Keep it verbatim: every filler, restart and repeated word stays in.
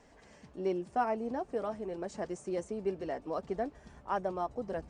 للفاعلين في راهن المشهد السياسي بالبلاد، مؤكدا عدم قدرة